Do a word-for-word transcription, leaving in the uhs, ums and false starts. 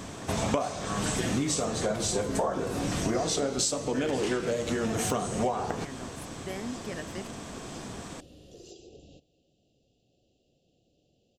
But Nissan's got a step farther. We also have a supplemental airbag here in the front. Why? Then get a fifty.